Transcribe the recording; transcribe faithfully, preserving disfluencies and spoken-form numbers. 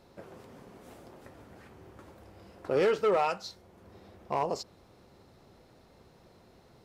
So here's the rods. All the